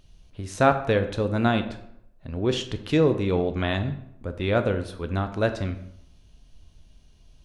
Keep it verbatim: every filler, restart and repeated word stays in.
He sat there till the night, and wished to kill the old man, but the others would not let him.